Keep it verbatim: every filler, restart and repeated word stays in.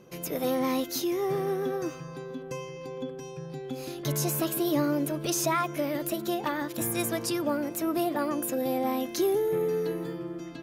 Do they like you? Get your sexy on, don't be shy, girl, take it off. This is what you want, to belong, so they like you.